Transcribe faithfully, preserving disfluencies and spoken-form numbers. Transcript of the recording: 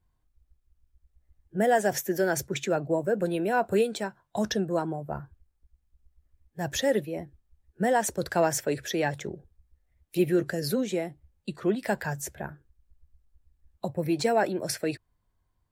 Mela zawstydzona spuściła głowę, bo nie miała pojęcia, o czym była mowa. Na przerwie Mela spotkała swoich przyjaciół, wiewiórkę Zuzię i królika Kacpra. Opowiedziała im o swoich